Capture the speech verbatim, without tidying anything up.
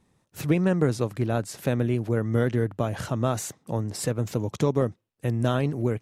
Three members of Gilad's family were murdered by Hamas on seventh of October, and nine were